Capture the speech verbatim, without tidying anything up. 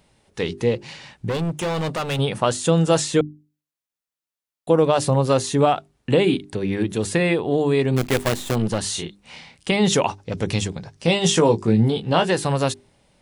ていて、勉強のためにファッション雑誌を、ところがその雑誌はレイという女性 オーエル 向けファッション雑誌。ケンショウ、あ、やっぱりケンショウくんだ。ケンショウくんになぜその雑誌